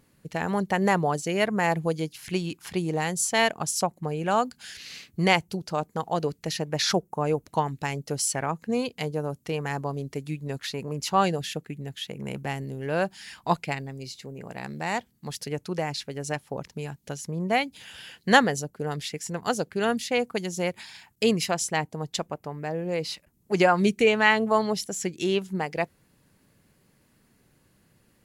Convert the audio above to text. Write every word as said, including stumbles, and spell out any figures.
Itt elmondtál, nem azért, mert hogy egy free, freelancer az szakmailag ne tudhatna adott esetben sokkal jobb kampányt összerakni egy adott témában, mint egy ügynökség, mint sajnos sok ügynökségnél bennülő, akár nem is junior ember. Most, hogy a tudás vagy az effort miatt az mindegy. Nem ez a különbség. Szerintem az a különbség, hogy azért én is azt látom a csapaton belül, és ugye a mi témánkban most az, hogy év meg